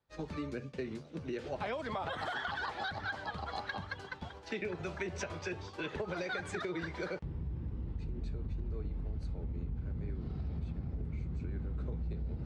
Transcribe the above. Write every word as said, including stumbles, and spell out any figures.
你们等于互联网。哎呦我的妈！形容的非常真实。我们来看最后一个。停车拼到一筐草莓，还没有保鲜膜，是不是有点考验我？